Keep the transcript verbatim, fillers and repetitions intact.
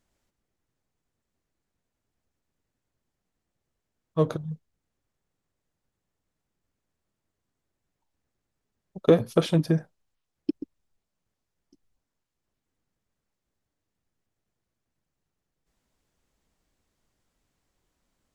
Ok, ok, faz sentido.